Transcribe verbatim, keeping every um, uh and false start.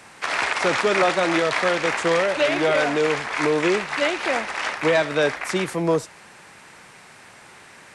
So good luck on your further tour Thank and your you. new movie. Thank you. We have the tea from Moose.